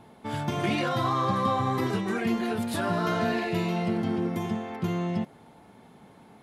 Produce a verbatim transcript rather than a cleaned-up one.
Beyond the brink of time.